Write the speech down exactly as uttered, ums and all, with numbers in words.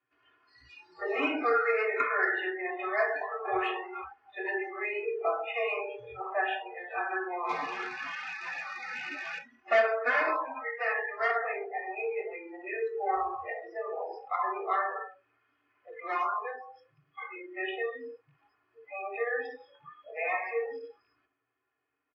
The need for creative courage is in direct proportion to the degree of change the profession is undergoing. But those who present directly and immediately the new forms and symbols are the artists, the dramatists, the musicians, the painters, the dancers,